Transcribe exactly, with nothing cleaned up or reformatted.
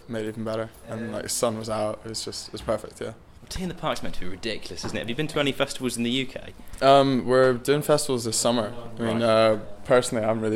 Made it even better, and like the sun was out. It was just it was perfect. Yeah. Tea in the Park's meant to be ridiculous, isn't it? Have you been to any festivals in the U K? Um, we're doing festivals this summer. I mean, uh, personally, I haven't really